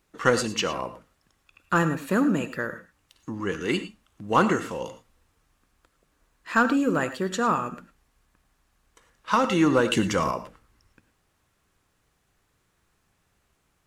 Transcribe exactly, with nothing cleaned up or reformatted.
Present job. I'm a filmmaker. Really? Wonderful. How do you like your job? How do you like your job?